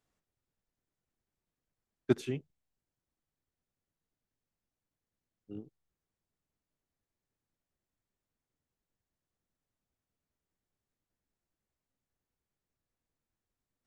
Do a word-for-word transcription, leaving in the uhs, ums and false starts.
그치? 음,